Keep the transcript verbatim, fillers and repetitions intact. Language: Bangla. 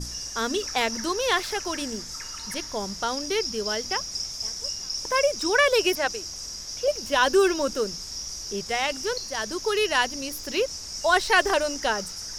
আমি একদমই আশা করিনি যে কম্পাউন্ডের দেওয়ালটা এত তাড়াতাড়ি জোড়া লেগে যাবে, ঠিক জাদুর মতন। এটা একজন জাদুকরী রাজমিস্ত্রির অসাধারণ কাজ।